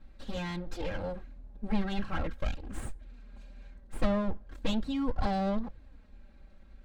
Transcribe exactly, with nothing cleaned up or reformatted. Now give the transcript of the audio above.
can do really hard things. So thank you all